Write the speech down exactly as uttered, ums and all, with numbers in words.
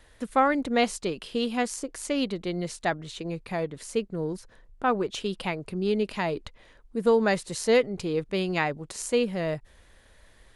The foreign domestic, he has succeeded in establishing a code of signals by which he can communicate, with almost a certainty of being able to see her.